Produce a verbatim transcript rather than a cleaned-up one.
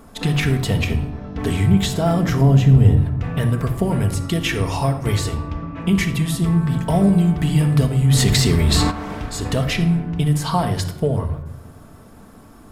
To get your attention, the unique style draws you in, and the performance gets your heart racing. Introducing the all-new B M W six series, seduction in its highest form.